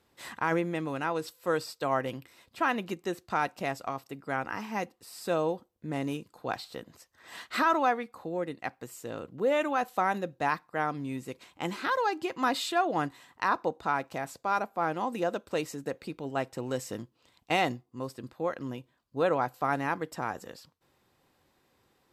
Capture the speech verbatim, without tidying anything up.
I remember when I was first starting, trying to get this podcast off the ground, I had so many questions. How do I record an episode? Where do I find the background music? And how do I get my show on Apple Podcasts, Spotify, and all the other places that people like to listen? And most importantly, where do I find advertisers?